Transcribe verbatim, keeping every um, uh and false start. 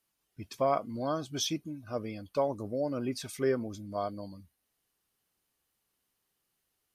By twa moarnsbesiten ha wy in tal gewoane lytse flearmûzen waarnommen.